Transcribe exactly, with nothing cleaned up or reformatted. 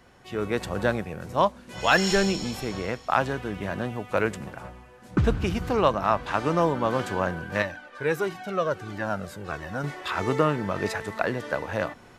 기억에 저장이 되면서 완전히 이 세계에 빠져들게 하는 효과를 줍니다. 특히 히틀러가 바그너 음악을 좋아했는데 그래서 히틀러가 등장하는 순간에는 바그너 음악이 자주 깔렸다고 해요.